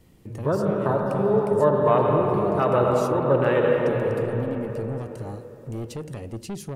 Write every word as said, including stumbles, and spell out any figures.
One हाथियों और बाघों की आबादी को बनाए रखते हैं.